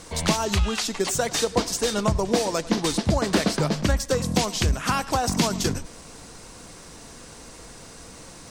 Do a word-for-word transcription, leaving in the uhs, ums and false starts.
Smile, you wish you could sex her, but you're standing on the wall like you was Poindexter. Next day's function, high class luncheon.